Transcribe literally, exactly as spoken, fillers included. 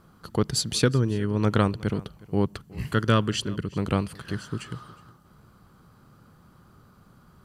какое-то собеседование, его на грант берут. Вот когда обычно берут на грант, в каких случаях?